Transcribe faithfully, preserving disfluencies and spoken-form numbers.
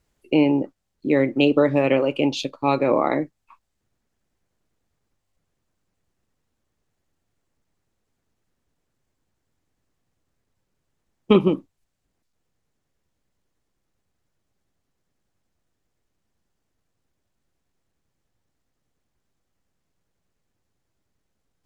in your neighborhood or like in Chicago are?